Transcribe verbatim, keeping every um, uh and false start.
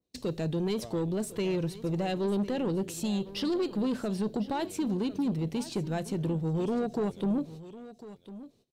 та Донецької областей, розповідає волонтер Олексій. Чоловік виїхав з окупації в липні дві тисячі двадцять другого року. Тому